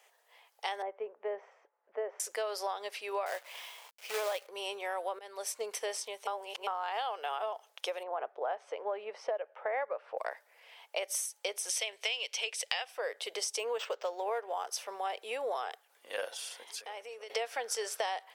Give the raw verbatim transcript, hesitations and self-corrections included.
And I think this this goes along if you are if you're like me and you're a woman listening to this and you're thinking, oh, I don't know, I don't give anyone a blessing. Well, you've said a prayer before. It's it's the same thing. It takes effort to distinguish what the Lord wants from what you want. Yes. Exactly. I think the difference is that